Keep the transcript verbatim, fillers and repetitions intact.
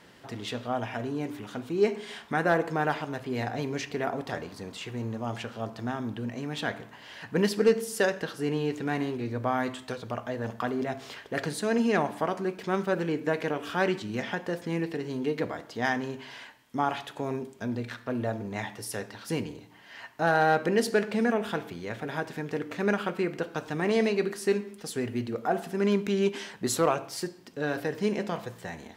اللي شغالة حاليا في الخلفية. مع ذلك ما لاحظنا فيها أي مشكلة أو تعليق، زي ما تشوفين النظام شغال تمام بدون أي مشاكل. بالنسبة للسعة التخزينية ثمانية جيجا بايت وتعتبر أيضا قليلة، لكن سوني هنا وفرت لك منفذ للذاكرة الخارجية حتى اثنين وثلاثين جيجا بايت، يعني ما راح تكون عندك قلة من ناحية السعة التخزينية. آه بالنسبة للكاميرا الخلفية، فالهاتف يمتلك كاميرا خلفية بدقة ثمانية ميجا بكسل، تصوير فيديو ألف وثمانين بي بسرعة ثلاثين إطار في الثانية.